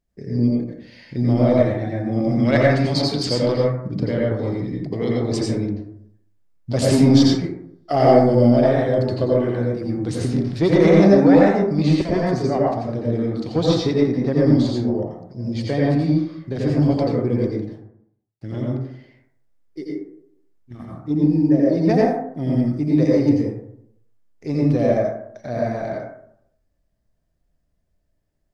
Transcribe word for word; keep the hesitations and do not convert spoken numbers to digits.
الم- الموانع، يعني الموانع دي في مصر بتتصدر بطريقة كوي- كويسة جدا. بس المشكلة، ايوه موانع اللي هي ابتكار والحاجات دي. بس الفكرة هنا الواحد مش فاهم في الزراعة، فانت لما تخش ت- تعمل مشروع ومش فاهم فيه، ده فيه مخاطرة كبيرة جدا. تمام. آه. الا اذا مم. الا اذا انت آه